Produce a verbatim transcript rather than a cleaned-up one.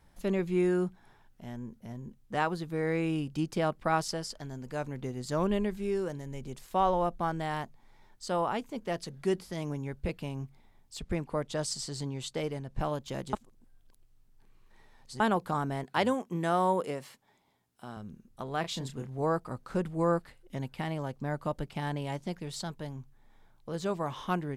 interview, and and that was a very detailed process. And then the governor did his own interview, and then they did follow-up on that. So I think that's a good thing when you're picking Supreme Court justices in your state and appellate judges. Final comment, I don't know if um, elections would work or could work in a county like Maricopa County. I think there's something, well, there's over one hundred